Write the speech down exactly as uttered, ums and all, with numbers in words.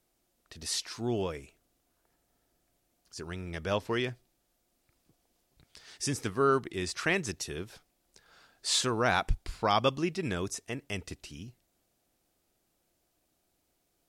to destroy. Is it ringing a bell for you? Since the verb is transitive, serap probably denotes an entity